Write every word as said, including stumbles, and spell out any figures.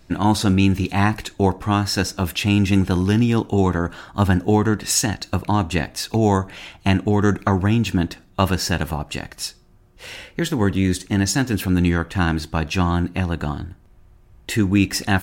can also mean the act or process of changing the lineal order of an ordered set of objects, or an ordered arrangement of a set of objects. Here's the word used in a sentence from the New York Times by John Elligon. Two weeks after